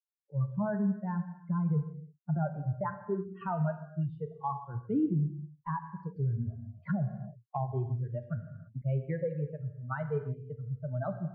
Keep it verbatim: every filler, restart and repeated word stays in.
or hard and fast guidance about exactly how much we should offer babies at particular meals, because all babies are different, okay? Your baby is different from my baby, is different from someone else's